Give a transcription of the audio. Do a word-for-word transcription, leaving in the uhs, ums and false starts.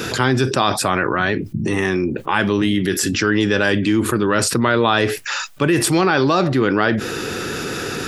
kinds of thoughts on it, right? And I believe it's a journey that I do for the rest of my life, but it's one I love doing, right?